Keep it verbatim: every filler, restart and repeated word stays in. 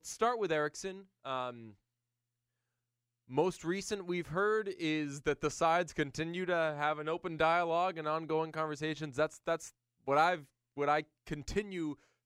start with Eriksson. Um, most recent we've heard is that the sides continue to have an open dialogue and ongoing conversations. That's that's what I've what I continue